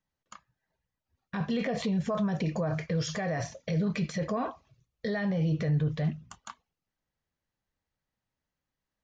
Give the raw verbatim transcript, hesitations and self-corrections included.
Aplikazio informatikoak euskaraz edukitzeko lan egiten dute.